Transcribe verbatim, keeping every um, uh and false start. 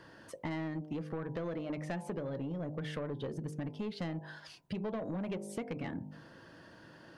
and the affordability and accessibility, like with shortages of this medication, people don't want to get sick again.